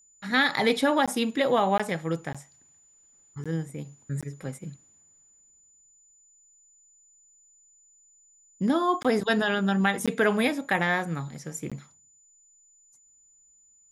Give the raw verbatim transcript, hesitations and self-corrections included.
Ajá, de hecho agua simple o agua hacia frutas. Cosas así. Entonces, pues sí. No, pues bueno, lo normal. Sí, pero muy azucaradas no, eso sí no.